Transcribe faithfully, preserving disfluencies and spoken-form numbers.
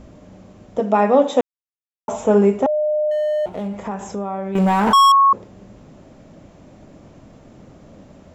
The Bible Church Salita and Casuarina.